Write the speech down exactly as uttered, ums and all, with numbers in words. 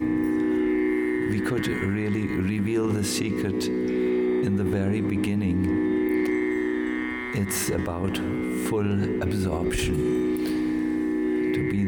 we could really reveal the secret in the very beginning. It's about full absorption. To be